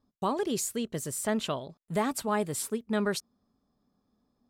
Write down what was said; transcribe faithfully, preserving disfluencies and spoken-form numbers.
Quality sleep is essential. That's why the Sleep Number